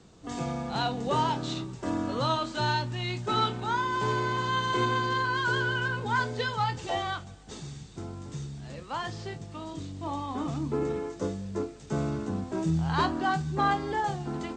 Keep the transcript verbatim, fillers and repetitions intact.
I watch lost I think goodbye. What do I care if icicles form? I've got my love to